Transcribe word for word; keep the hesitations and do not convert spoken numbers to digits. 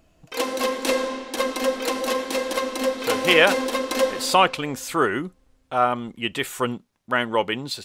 So here, it's cycling through um, your different round robins